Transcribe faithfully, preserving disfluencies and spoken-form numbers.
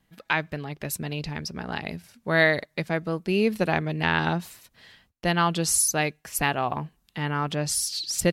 I've been like this many times in my life where if I believe that I'm enough, then I'll just like settle and I'll just sit